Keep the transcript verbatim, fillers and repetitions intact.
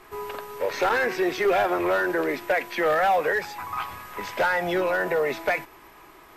Well, son, since you haven't learned to respect your elders, it's time you learn to respect